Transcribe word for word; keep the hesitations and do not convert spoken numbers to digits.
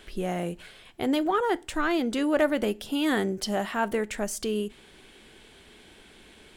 P A, and they want to try and do whatever they can to have their trustee